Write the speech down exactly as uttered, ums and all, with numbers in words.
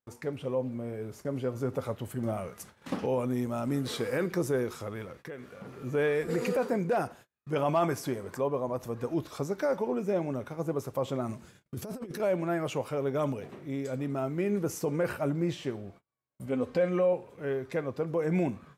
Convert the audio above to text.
הסכם שלום, הסכם שיחזיר את החטופים לארץ. או אני מאמין שאין כזה חלילה. כן, זה נקיטת עמדה ברמה מסוימת, לא ברמת ודאות חזקה, קוראים לזה אמונה, ככה זה בשפה שלנו. בתפילת המקרא האמונה היא משהו אחר לגמרי. היא, אני מאמין וסומך על מישהו, ונותן לו, כן, נותן בו אמון.